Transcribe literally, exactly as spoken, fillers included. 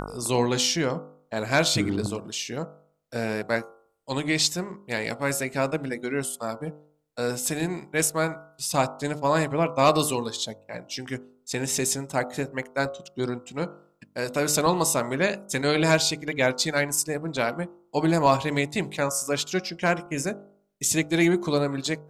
zorlaşıyor. Yani her şekilde zorlaşıyor. Ee, ben onu geçtim. Yani yapay zekada bile görüyorsun abi. Ee, senin resmen saatlerini falan yapıyorlar. Daha da zorlaşacak yani. Çünkü senin sesini taklit etmekten tut görüntünü. Ee, tabii sen olmasan bile seni öyle her şekilde gerçeğin aynısıyla yapınca abi o bile mahremiyeti imkansızlaştırıyor. Çünkü herkese istedikleri gibi kullanabilecek